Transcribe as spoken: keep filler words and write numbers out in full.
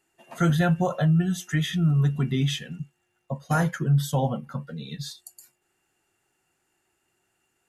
For example, administration and liquidation apply to insolvent companies.